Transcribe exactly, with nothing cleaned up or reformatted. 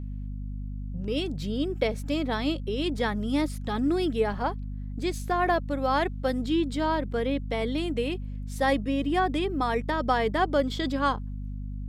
में जीन टैस्टें राहें एह् जान्नियै सटन्न होई गेआ हा जे साढ़ा परोआर पं'जी ज्हार ब'रे पैह्लें दे साइबेरिया दे माल्टा बाय दा बंशज हा।